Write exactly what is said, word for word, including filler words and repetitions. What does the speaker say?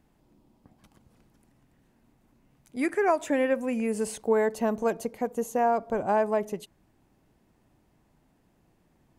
You could alternatively use a square template to cut this out, but I like to